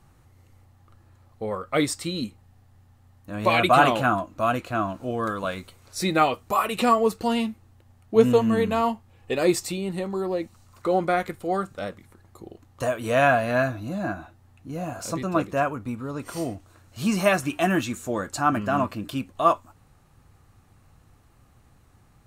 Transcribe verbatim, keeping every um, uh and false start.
Or Ice-T. You know, body, body count. count. Body count. Or like... See, now if Body Count was playing with mm. them right now, and Ice-T and him were like going back and forth, that'd be freaking cool. That Yeah, yeah, yeah. Yeah, that'd something like that would be really cool. He has the energy for it. Tom McDonald mm-hmm. can keep up.